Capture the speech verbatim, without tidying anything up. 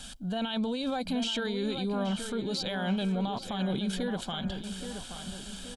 Then I believe I can assure you that you are on a fruitless errand and will not find what you fear to find.